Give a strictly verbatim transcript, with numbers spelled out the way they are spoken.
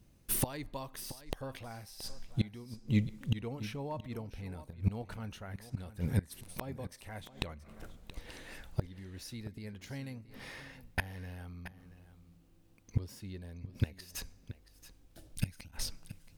Five bucks per class. You don't you you don't show up, you don't pay nothing. No contracts, nothing. And it's five bucks cash, done. I'll give you a receipt at the end of training, and um, we'll see you then next next next class.